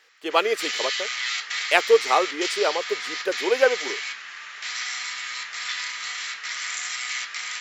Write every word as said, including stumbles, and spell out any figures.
কে বানিয়েছে এই খাবারটা? এত ঝাল দিয়েছে আমার তো জিভটা জ্বলে যাবে পুরো।